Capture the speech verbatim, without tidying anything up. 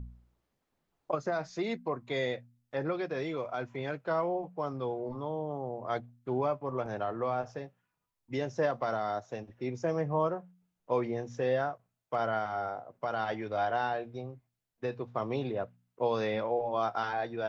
O sea, sí, porque es lo que te digo, al fin y al cabo, cuando uno actúa, por lo general lo hace, bien sea para sentirse mejor o bien sea para, para ayudar a alguien de tu familia o, de, o a, a ayudar